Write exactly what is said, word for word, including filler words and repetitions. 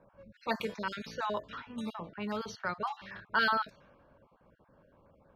fucking time. So I know, I know the struggle. Um,